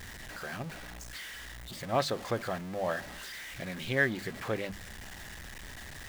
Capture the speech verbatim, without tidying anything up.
ground. You can also click on more, and in here you could put in